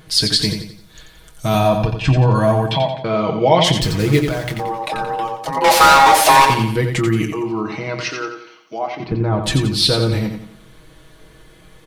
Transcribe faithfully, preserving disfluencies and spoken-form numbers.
sixteen. Uh, but your uh, we're talking uh, Washington. They get back in North Carolina. Victory over Hampshire. Washington now two and seven.